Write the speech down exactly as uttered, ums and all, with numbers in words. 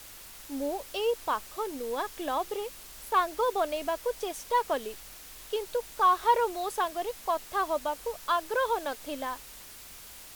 ମୁଁ ଏଇ ପାଖ ନୂଆ କ୍ଲବ୍‌ରେ ସାଙ୍ଗ ବନେଇବାକୁ ଚେଷ୍ଟା କଲି, କିନ୍ତୁ କାହାର ମୋ ସାଙ୍ଗରେ କଥା ହବାକୁ ଆଗ୍ରହ ନଥିଲା ।